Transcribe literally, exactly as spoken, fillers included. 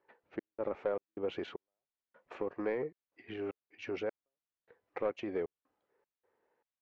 fill de Rafael Vives i Solà, forner, i Josepa Roig i Déu.